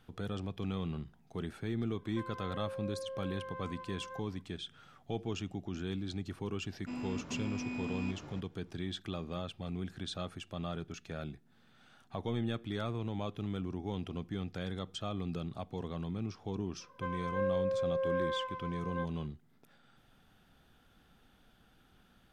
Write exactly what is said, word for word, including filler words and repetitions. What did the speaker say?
Το πέρασμα των αιώνων. Κορυφαίοι μελοποιοί καταγράφονται στις παλιές παπαδικές κώδικες, όπως η Κουκουζέλης, Νικηφόρος Ηθικός, Ξένος ο Κορώνης, Κοντοπετρής, Κλαδάς, Μανουήλ Χρυσάφης, Πανάρετος και άλλοι. Ακόμη μια πλειάδα ονομάτων μελουργών, των οποίων τα έργα ψάλλονταν από οργανωμένους χορούς των ιερών ναών της Ανατολής και των ιερών μονών.